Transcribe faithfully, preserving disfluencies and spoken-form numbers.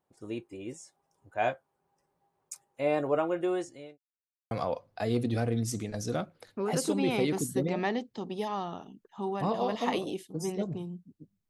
delete these. Okay. And what I'm going to do is in او اي فيديوهات ريلز بينزلها هو ده بحسهم طبيعي، بيفيكوا بس الدنيا. جمال الطبيعة هو اه هو اه اه الحقيقي في بين بالظبط الاتنين.